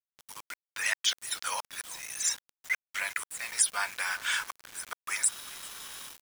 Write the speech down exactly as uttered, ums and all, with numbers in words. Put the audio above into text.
The entrance to the office is Reverend Hussein Sibanda of the Zimbabwean